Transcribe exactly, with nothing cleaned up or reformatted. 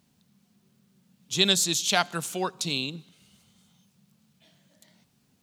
Genesis chapter fourteen.